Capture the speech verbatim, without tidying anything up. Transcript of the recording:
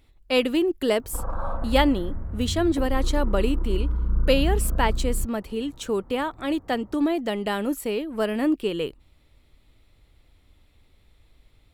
Edwin Klebs यांनी विषमज्वराच्या बळींतील pairs patches मधील छोट्या आणि तंतुमय दंडाणूचे वर्णन केले.